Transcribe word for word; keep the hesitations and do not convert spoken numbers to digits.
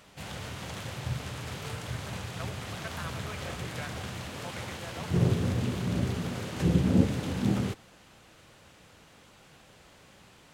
แล้วมันก็ตามมาด้วยเงินเดือนพอเป็นเงินเดือนแล้ว